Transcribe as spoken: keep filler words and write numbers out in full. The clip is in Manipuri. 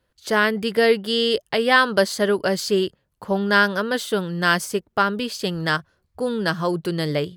ꯆꯟꯗꯤꯒꯔꯒꯤ ꯑꯌꯥꯝꯕ ꯁꯔꯨꯛ ꯑꯁꯤ ꯈꯣꯡꯅꯥꯡ ꯑꯃꯁꯨꯡ ꯅꯥꯁꯤꯛ ꯄꯥꯝꯕꯤꯁꯤꯡꯅ ꯀꯨꯡꯅ ꯍꯧꯗꯨꯅ ꯂꯩ꯫